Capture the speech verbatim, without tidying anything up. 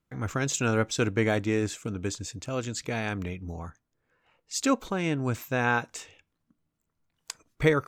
My friends, to another episode of Big Ideas from the Business Intelligence Guy. I'm Nate Moore. Still playing with that pair